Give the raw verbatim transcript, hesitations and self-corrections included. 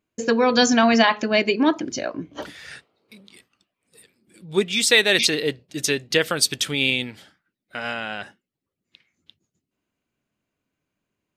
the world doesn't always act the way that you want them to. Would you say that it's a, a it's a difference between uh,